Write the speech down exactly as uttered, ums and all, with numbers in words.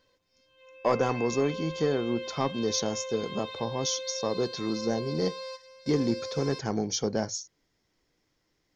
آدم بزرگی که رو تاب نشسته و پاهاش ثابت رو زمینه یه لیپتون تموم شده است.